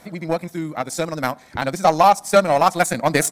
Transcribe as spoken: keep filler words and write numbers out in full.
We've been working through uh, the Sermon on the Mount, and uh, this is our last sermon, our last lesson on this.